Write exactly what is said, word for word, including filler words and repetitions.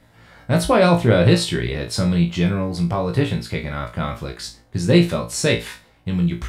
That's why all throughout history you had so many generals and politicians kicking off conflicts, because they felt safe. And when you